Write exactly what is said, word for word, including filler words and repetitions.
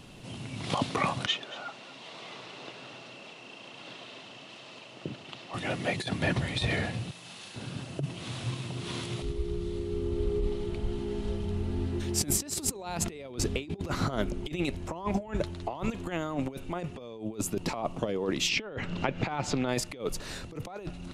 I promise you that. We're gonna make some memories here. Since this was the last day I was able to hunt, getting a pronghorn on the ground with my bow was the top priority. Sure, I'd pass some nice goats, but if I'd have